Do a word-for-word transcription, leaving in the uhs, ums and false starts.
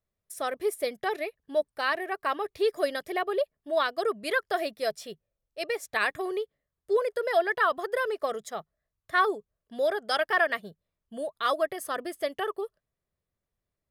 Service ସେଣ୍ଟରରେ ମୋ କାର୍‌ର କାମ ଠିକ୍ ହୋଇନଥିଲା ବୋଲି ମୁଁ ଆଗରୁ ବିରକ୍ତ ହେଇକି ଅଛି । ଏବେ ଷ୍ଟାର୍ଟ୍ ହଉନି, ପୁଣି ତୁମେ ଓଲଟା ଅଭଦ୍ରାମି କରୁଛ, ଥାଉ, ମୋର ଦରକାର ନାହିଁ, ମୁଁ ଆଉଗୋଟେ ସର୍ଭିସ୍ ସେଣ୍ଟର୍‌କୁ